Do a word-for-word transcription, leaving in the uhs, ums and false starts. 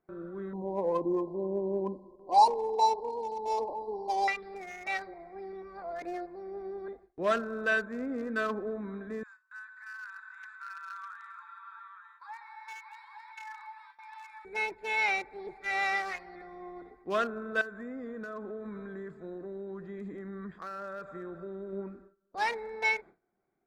معرضون والذين هم للزكاة فاعلون والذين هم لفروجهم حافظون